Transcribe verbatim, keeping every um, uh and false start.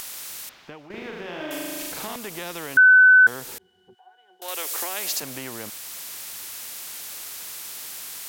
that we then come together and share the body and blood of Christ and be reminded